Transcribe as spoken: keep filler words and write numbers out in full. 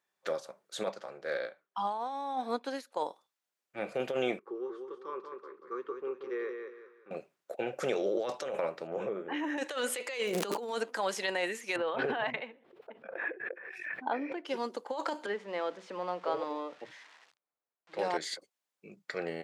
ドアさ閉まってたんで。ああ、ほんとですか。もうほんとにゴーストタウンさんが意外と本気で、もうこの国終わったのかなと思う。多分世界どこもかもしれないですけど、はい。あの時ほんと怖かったですね、私もなんかあの、どうでした？ほんとに。